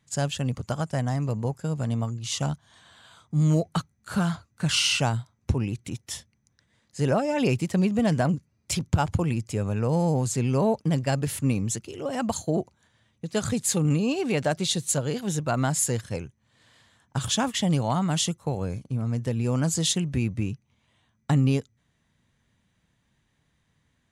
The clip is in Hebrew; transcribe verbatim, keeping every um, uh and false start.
מצב שאני פותחת את העיניים בבוקר ואני מרגישה מועקה קשה פוליטית. זה לא היה לי, הייתי תמיד בן אדם טיפה פוליטי, אבל לא, זה לא נגע בפנים. זה כאילו היה בחור יותר חיצוני, וידעתי שצריך, וזה בא מהשכל. עכשיו, כשאני רואה מה שקורה עם המדליון הזה של ביבי, אני